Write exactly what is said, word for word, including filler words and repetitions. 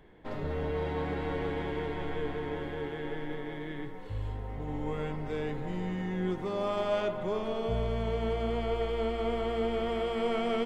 When they hear that bell,